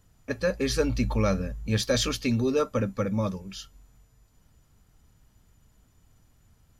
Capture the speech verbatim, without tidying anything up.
La coberta és denticulada i està sostinguda per permòdols.